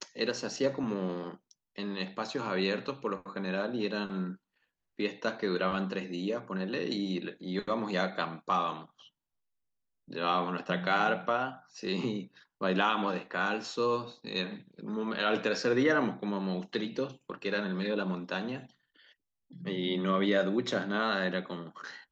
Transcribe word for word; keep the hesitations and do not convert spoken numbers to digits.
era, se hacía como en espacios abiertos por lo general y eran fiestas que duraban tres días, ponele, y, y íbamos y acampábamos. Llevábamos nuestra carpa, sí, bailábamos descalzos. eh, un- al tercer día éramos como monstruitos porque era en el medio de la montaña y no había duchas, nada, era como...